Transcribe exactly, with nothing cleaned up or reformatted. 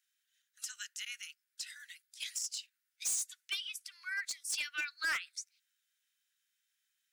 until the day they turn against you. This is the biggest emergency of our lives.